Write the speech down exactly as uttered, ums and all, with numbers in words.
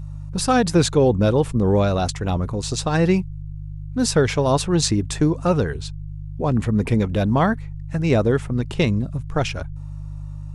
Besides this gold medal from the Royal Astronomical Society, Miss Herschel also received two others, one from the King of Denmark and the other from the King of Prussia.